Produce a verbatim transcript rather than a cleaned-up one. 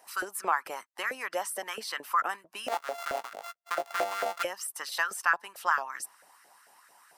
Foods Market. They're your destination for unbeatable gifts to show-stopping flowers.